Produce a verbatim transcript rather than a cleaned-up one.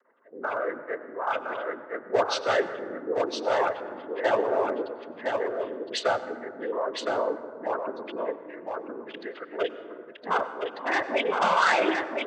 What's that? What's that? Tell us. Tell us. What's happening in your life now? What is it like? You want to do it differently?